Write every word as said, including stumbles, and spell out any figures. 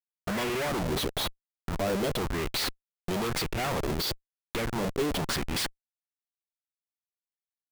among water users, environmental groups, municipalities, government agencies,